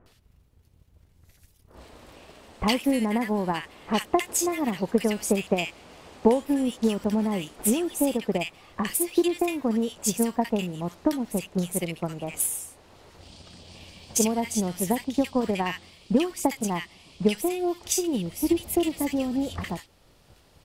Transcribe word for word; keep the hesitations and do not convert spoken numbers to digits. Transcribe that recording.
台風ななごうは発達しながら北上していて、暴風域を伴い強い勢力で明日昼前後に静岡県に最も接近する見込みです。下田市の須崎漁港では漁師たちが漁船を岸に結びつける作業に当たって